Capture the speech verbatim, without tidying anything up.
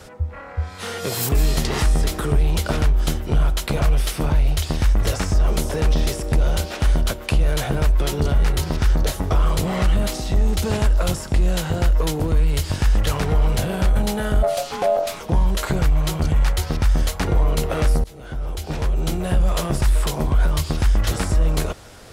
If we disagree, I'm not gonna fight. There's something she's got, I can't help but like. If I want her too bad, I'll scare her away. Don't want her enough, won't come away. Want us to help, would never ask for help. Just sing